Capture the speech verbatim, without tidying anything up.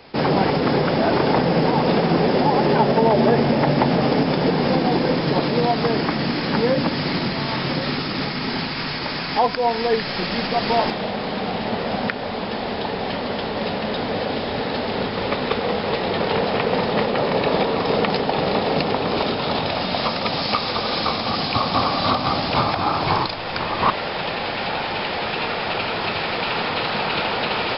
I'll go on lead because you've got what?